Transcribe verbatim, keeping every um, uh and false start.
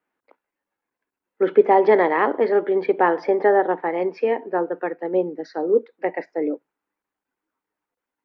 L'Hospital General és el principal centre de referència del Departament de Salut de Castelló.